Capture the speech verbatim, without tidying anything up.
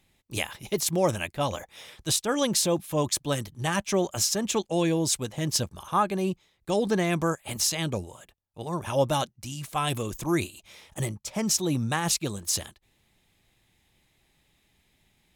Yeah, it's more than a color. The Sterling Soap folks blend natural essential oils with hints of mahogany, golden amber, and sandalwood. Or how about D five oh three, an intensely masculine scent?